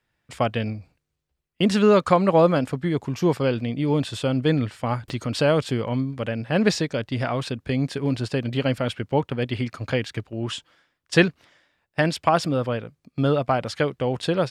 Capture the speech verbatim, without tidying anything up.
fra den indtil videre kommende rådmand for by- og kulturforvaltning i Odense, Søren Windel fra De Konservative, om hvordan han vil sikre, at de her afsat penge til Odense Stadion, de rent faktisk bliver brugt, og hvad de helt konkret skal bruges til. Hans pressemedarbejder skrev dog til os,